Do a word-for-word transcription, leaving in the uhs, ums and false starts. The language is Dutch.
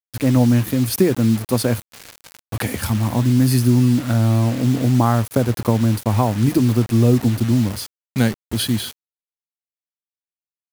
ik enorm in geïnvesteerd. En het was echt, oké, okay, ik ga maar al die missies doen uh, om, om maar verder te komen in het verhaal. Niet omdat het leuk om te doen was. Nee, precies.